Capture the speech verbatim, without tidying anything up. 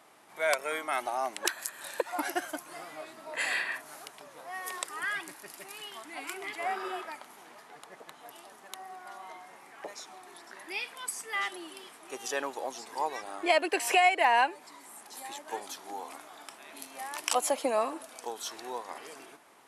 Hvad er røg med en arm? Nee, het was Slami. Kijk, die zijn over ons ontvallen. Ja, heb ik toch scheiden? Vies Poolse horen. Wat zeg je nou? Poolse horen.